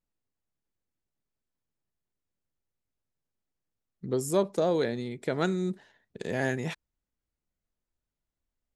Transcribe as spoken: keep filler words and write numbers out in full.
بالظبط اه، يعني كمان يعني